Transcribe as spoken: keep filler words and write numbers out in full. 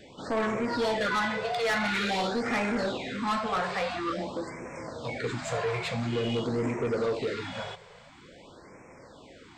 Fold भी किया, दबाने भी किया, मैंने मॉल भी खाई है, बहुत मार खाई है मैंने तो। आपके शारीरिक संबंध में कोई दबाव किया जाता है?